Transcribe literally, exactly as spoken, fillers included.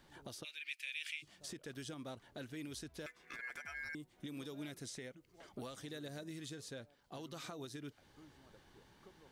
الصادر بتاريخ ستة دجنبر ألفين وستة لمدونة السير. وخلال هذه الجلسة أوضح وزير